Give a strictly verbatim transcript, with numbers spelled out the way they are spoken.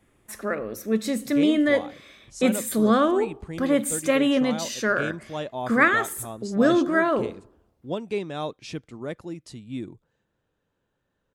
grows, which is to Gamefly. mean that Sign it's slow, but it's steady and it's sure. Grass will grow. One game out, shipped directly to you.